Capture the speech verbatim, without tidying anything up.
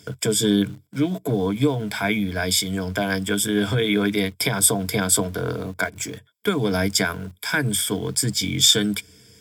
就是如果用台语来形容，当然就是会有一点听送听送的感觉。对我来讲，探索自己身体